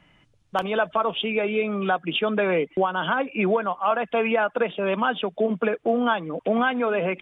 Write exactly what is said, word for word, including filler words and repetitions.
Daniel Alfaro sigue ahí en la prisión de Guanajay y bueno, ahora este día trece de marzo cumple un año, un año desde